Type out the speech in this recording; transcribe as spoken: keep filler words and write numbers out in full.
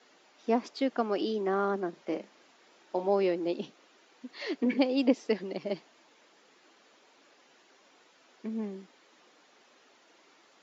冷やし中華もいいなぁなんて思うようにね、ね、いいですよね。うん。